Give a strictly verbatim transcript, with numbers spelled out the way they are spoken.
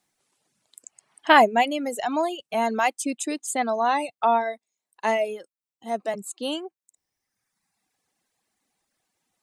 Hi, my name is Emily, and my two truths and a lie are I have been skiing